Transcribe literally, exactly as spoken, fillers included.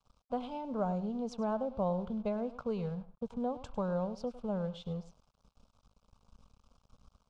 The handwriting is rather bold and very clear, with no twirls or flourishes.